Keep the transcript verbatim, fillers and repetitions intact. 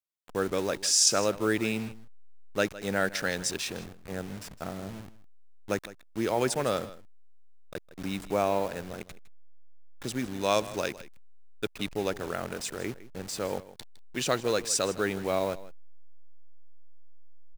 We're about like celebrating, like in our transition, and um, like we always want to like leave well, and like because we love like the people like around us, right? And so we just talked about like celebrating well.